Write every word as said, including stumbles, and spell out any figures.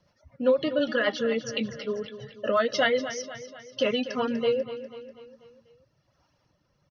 Notable graduates include Roy Childs, Kerry Thornley,